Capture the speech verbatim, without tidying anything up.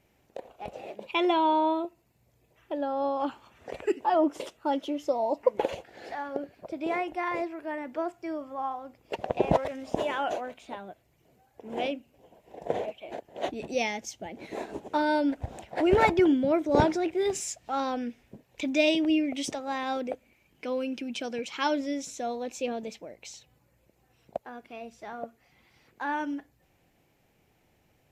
Hello. Hello. I will hunt your soul. So today, guys, we're gonna both do a vlog, and we're gonna see how it works out. Okay? Yeah, it's fine. Um, we might do more vlogs like this. Um, today we were just allowed going to each other's houses, so let's see how this works. Okay, so, um,